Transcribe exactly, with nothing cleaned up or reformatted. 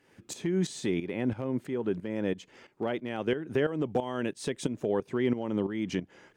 two seed and home field advantage right now. They're they're in the barn at six and four, three and one in the region.